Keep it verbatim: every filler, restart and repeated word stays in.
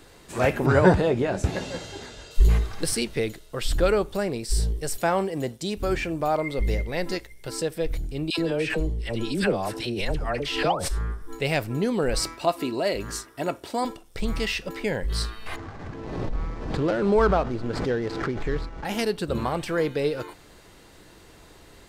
Like a real pig, yes. The sea pig, or Scotoplanes, is found in the deep ocean bottoms of the Atlantic, Pacific, Indian Ocean, and even off the Antarctic shelf. They have numerous puffy legs and a plump, pinkish appearance. To learn more about these mysterious creatures, I headed to the Monterey Bay Aquarium.